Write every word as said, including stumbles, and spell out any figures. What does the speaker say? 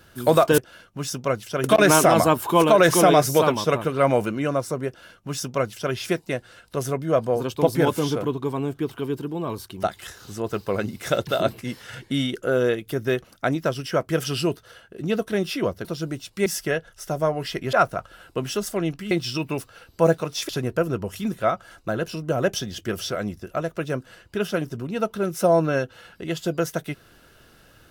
Ona te... musi sobie poradzić. Wczoraj w kole na, sama, na, w kole, w kole w kole sama z młotem czterokilogramowym tak. i ona sobie musi sobie poradzić. Wczoraj świetnie to zrobiła, bo zresztą po z młotem pierwsze... wyprodukowanym w Piotrkowie Trybunalskim. Tak, z młotem Polanika, tak. I, i e, kiedy Anita rzuciła pierwszy rzut, nie dokręciła tego, żeby Ćpieńskie stawało się świata. Bo mistrzostwo olimpijskie pięć rzutów po rekord świata niepewny, bo Chinka najlepszy rzut miała lepszy niż pierwszy Anity. Ale jak powiedziałem, pierwszy Anity był niedokręcony, jeszcze bez takiej